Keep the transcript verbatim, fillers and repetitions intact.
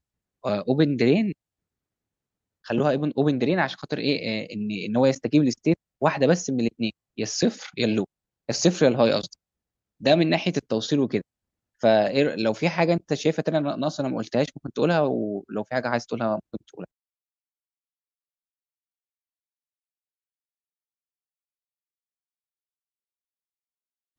اوبن درين، خلوها اوبن اوبن درين عشان خاطر ايه، آه، ان ان هو يستجيب لستيت واحده بس من الاثنين، يا الصفر يا اللو، الصفر يا الهاي قصدي. ده من ناحيه التوصيل وكده. فلو في حاجه انت شايفها تانية ناقصه انا ما قلتهاش ممكن تقولها، ولو في حاجه عايز تقولها ممكن تقولها.